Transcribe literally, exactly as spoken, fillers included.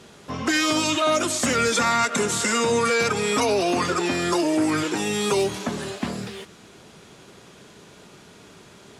Build all the feelings I can feel, let them know, let them know, let them know.